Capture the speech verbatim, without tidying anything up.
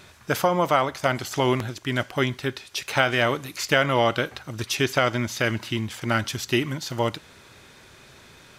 The firm of Alexander Sloan has been appointed to carry out the external audit of the two thousand seventeen financial statements of audit.